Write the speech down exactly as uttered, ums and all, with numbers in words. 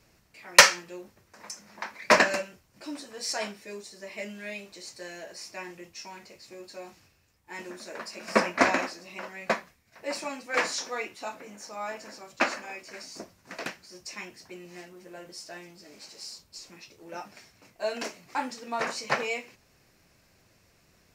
carry handle. Um, comes with the same filter as the Henry, just a, a standard Trintex filter, and also it takes the same pliers as the Henry. This one's very scraped up inside, as I've just noticed, because the tank's been in there with a load of stones and it's just smashed it all up. Um, under the motor here,